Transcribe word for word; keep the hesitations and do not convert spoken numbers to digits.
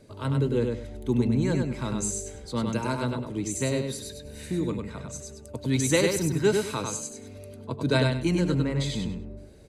andere dominieren kannst, sondern daran, ob du dich selbst führen kannst, ob du dich selbst im Griff hast, ob du deinen inneren Menschen